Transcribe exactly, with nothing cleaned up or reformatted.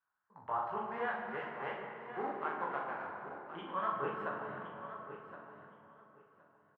Bathroom ᱨᱮᱭᱟᱜ gate ᱨᱮ ᱩᱵ ᱟᱴᱚᱠ ᱟᱠᱟᱱᱟ᱾ ᱤᱧ ᱚᱱᱟ ᱵᱟᱹᱧ ᱥᱟᱯᱷᱟᱭᱟ᱾